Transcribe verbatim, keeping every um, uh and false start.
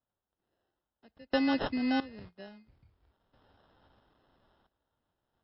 А ты помочь не можешь, да?